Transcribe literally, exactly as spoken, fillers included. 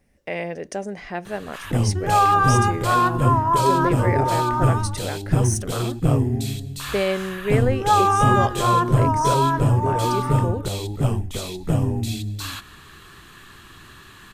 and it doesn't have that much risk when it comes to um, delivery of our product to our customer, then really it's not complex or difficult.